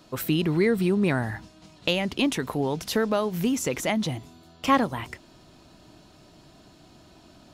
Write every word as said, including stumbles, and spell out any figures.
feed rear view mirror, and intercooled turbo V six engine. Cadillac.